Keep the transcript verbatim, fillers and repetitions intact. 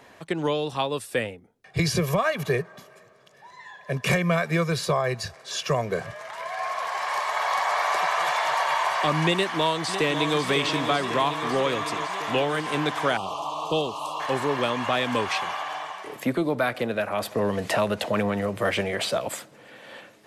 Rock and Roll Hall of Fame. He survived it and came out the other side stronger. A minute-long standing ovation by rock royalty. Lauren in the crowd, both overwhelmed by emotion. If you could go back into that hospital room and tell the twenty-one-year-old version of yourself